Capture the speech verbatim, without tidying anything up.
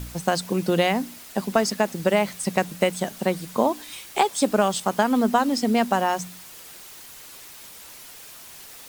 στα σκουλτουρέ. Έχω πάει σε κάτι Μπρέχτ, σε κάτι τέτοια τραγικό. Έτυχε πρόσφατα να με πάνε σε μια παράσταση